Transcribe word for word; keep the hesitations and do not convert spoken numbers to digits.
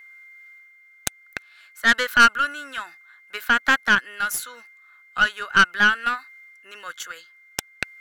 Sabe Fablo ninyo, be fatata nasu, oyo hablano ni mochwe.